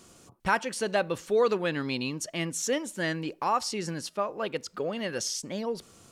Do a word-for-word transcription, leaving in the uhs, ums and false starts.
Patrick said that before the winter meetings, and since then, the offseason has felt like it's going at a snail's